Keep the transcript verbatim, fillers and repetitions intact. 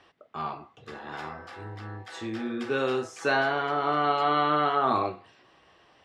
I'm plowing to the sound